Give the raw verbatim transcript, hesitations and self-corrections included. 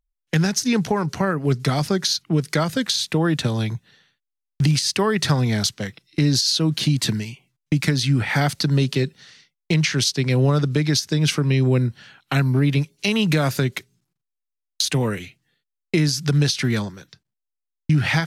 And that's the important part with Gothic's, with Gothic's storytelling. The storytelling aspect is so key to me because you have to make it interesting. And one of the biggest things for me when I'm reading any Gothic story is the mystery element. You have